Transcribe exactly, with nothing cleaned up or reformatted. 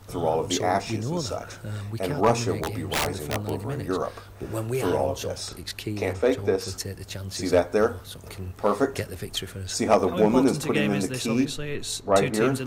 through all of the ashes and such. And Russia will be rising up over in Europe through all of this. Can't fake this. See that there? Perfect. See how the woman is putting in the key right here?